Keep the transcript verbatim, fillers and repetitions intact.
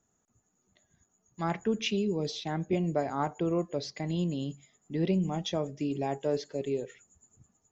Martucci was championed by Arturo Toscanini during much of the latter's career.